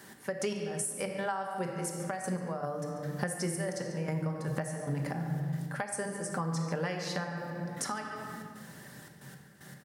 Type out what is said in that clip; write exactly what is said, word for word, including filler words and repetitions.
For Demas, in love with this present world, has deserted me and gone to Thessalonica. Crescens has gone to Galatia. Type